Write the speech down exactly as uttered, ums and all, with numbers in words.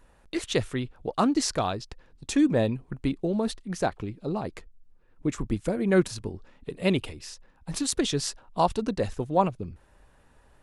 If Geoffrey were undisguised, the two men would be almost exactly alike, which would be very noticeable in any case, and suspicious after the death of one of them.